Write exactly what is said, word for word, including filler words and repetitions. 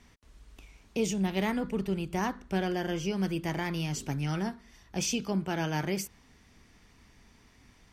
És una gran oportunitat per a la regió mediterrània espanyola, així com per a la resta